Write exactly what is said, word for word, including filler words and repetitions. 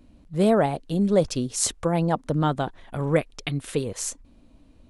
Thereat in Letty sprang up the mother, erect and fierce.